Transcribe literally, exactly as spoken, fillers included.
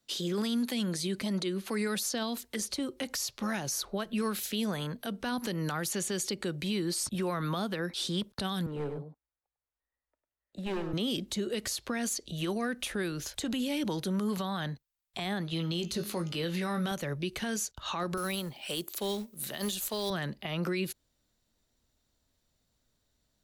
Healing things you can do for yourself is to express what you're feeling about the narcissistic abuse your mother heaped on you. You need to express your truth to be able to move on. And you need to forgive your mother because harboring hateful, vengeful, and angry